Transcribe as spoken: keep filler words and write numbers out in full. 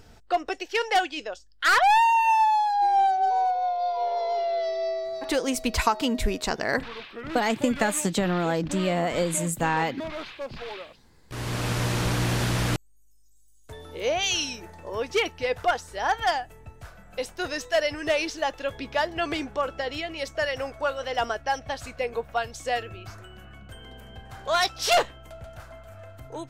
Competición de aullidos. ¡Ah! To at least be talking to each other. But I think that's the general idea is is that ¡Ey! Oye, qué pasada. Esto de estar en una isla tropical no me importaría ni estar en un juego de la matanza si tengo fanservice. ¡Achú! Uf,